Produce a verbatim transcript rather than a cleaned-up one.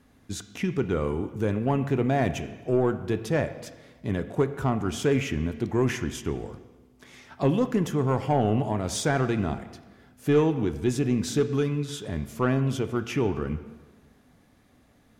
Cupido than one could imagine or detect in a quick conversation at the grocery store. A look into her home on a Saturday night, filled with visiting siblings and friends of her children,